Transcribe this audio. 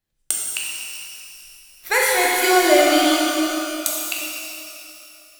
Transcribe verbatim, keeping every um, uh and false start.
Fesfetiwo le ɣi.